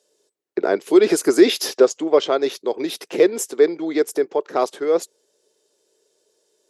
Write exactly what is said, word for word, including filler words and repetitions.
in ein fröhliches Gesicht, das du wahrscheinlich noch nicht kennst, wenn du jetzt den Podcast hörst.